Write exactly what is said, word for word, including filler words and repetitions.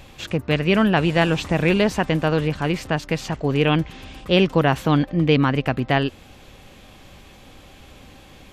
que perdieron la vida, los terribles atentados yihadistas que sacudieron el corazón de Madrid capital.